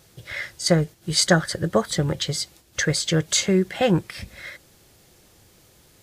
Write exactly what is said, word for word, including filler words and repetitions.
So you start at the bottom, which is twist your two pink.